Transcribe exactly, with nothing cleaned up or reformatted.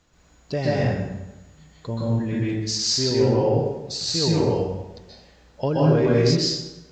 ten, complete zero, zero. Always